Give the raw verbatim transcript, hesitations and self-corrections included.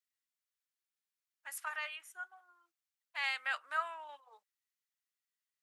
Mas fora isso, eu não. É, meu, meu